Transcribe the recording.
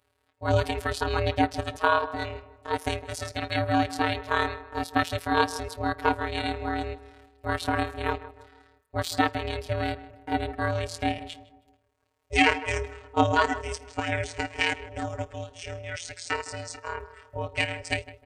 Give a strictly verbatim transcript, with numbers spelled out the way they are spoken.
We're looking for someone to get to the top, and I think this is going to be a really exciting time, especially for us since we're covering it and we're in, we're sort of, you know, we're stepping into it at an early stage. Yeah, and a lot of these players have had notable junior successes. Um, we'll get into